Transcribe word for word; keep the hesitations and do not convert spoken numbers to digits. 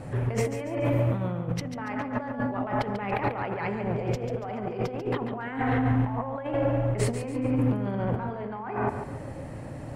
Explain um, trình bày thông tin hoặc là trình bày các loại dạy hình giải trí, loại hình giải trí thông qua orally, explain um, bằng lời nói.